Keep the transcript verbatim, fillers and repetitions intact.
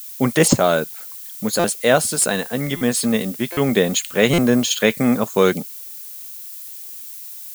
Und deshalb muss als erstes eine angemessene Entwicklung der entsprechenden Strecken erfolgen.